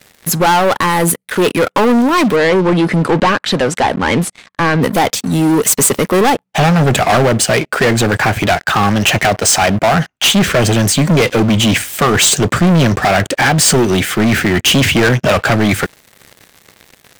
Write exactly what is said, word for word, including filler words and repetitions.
as well as create your own library where you can go back to those guidelines um, that you specifically like. Head on over to our website, korea observer coffee dot com, and check out the sidebar. Chief residents, you can get O B G First, the premium product, absolutely free for your Chief year. That'll cover you for